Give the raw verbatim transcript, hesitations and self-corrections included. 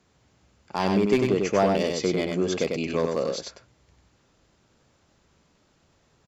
I'm meeting Dequan at Saint Andrew's Cathedral first.